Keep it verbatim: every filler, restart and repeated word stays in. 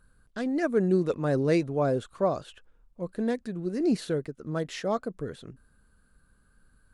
I never knew that my lathe wires crossed, or connected with any circuit that might shock a person.